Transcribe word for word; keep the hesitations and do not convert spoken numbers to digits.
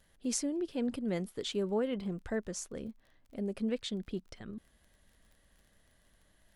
He soon became convinced that she avoided him purposely, and the conviction piqued him.